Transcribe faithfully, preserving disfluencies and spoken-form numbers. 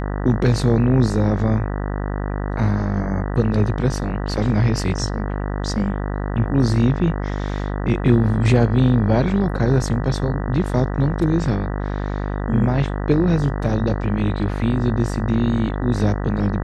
o pessoal não usava a panela de pressão, sabe, na receita. Sim, sim. Inclusive, eu já vi em vários locais assim, o pessoal de fato não utilizava. Hum. Mas pelo resultado da primeira que eu fiz, eu decidi usar a panela de